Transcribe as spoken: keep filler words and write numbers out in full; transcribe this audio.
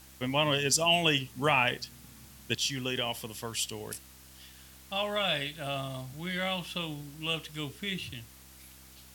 It's only right that you lead off with the first story. All right. Uh, we also love to go fishing.